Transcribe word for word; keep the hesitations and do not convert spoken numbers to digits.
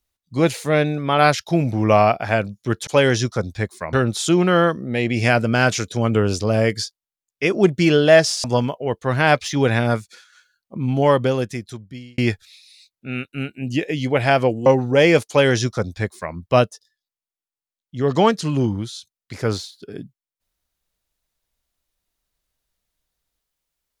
good friend Marash Kumbula had players you couldn't pick from. Turned sooner, maybe he had the match or two under his legs. It would be less problem, or perhaps you would have more ability to be, you would have an array of players you couldn't pick from. But you're going to lose because